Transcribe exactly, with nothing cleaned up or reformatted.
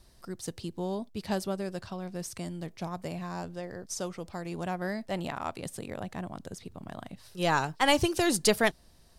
groups of people, because whether the color of their skin, their job they have, their social party, whatever, then yeah, obviously you're like, I don't want those people in my life. Yeah. And I think there's different